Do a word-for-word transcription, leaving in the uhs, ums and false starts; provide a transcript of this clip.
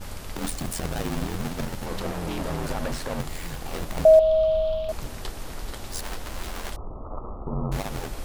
pustiť sa dajú potom výboru za beskom.